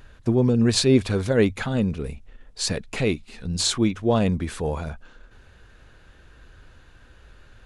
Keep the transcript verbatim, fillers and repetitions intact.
The woman received her very kindly, set cake and sweet wine before her,